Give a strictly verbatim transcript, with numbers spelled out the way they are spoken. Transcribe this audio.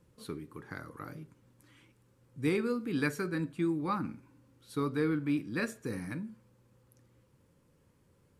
So we could have, right? They will be lesser than Q one. So they will be less than